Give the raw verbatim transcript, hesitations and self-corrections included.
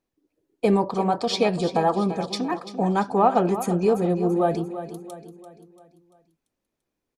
Hemokromatosiak jota dagoen pertsonak honakoa galdetzen dio bere buruari.